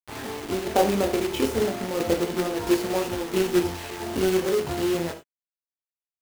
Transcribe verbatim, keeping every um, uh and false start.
И помимо перечисленных мной поврежденных здесь можно увидеть и в руке,